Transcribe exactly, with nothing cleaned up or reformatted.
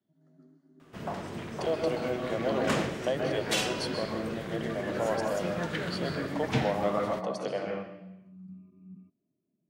teatrimüük ja mõnu näitlejate seltskond ning erinevad lavastajad, see kõik kokku on väga fantastiline.